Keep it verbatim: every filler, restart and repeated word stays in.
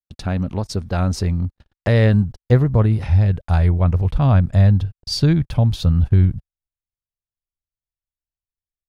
entertainment, lots of dancing, and everybody had a wonderful time. And Sue Thompson, who